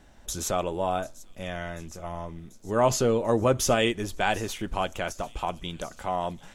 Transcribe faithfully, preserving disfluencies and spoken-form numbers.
helps us out a lot. And um, we're also, our website is bad history podcast dot podbean dot com.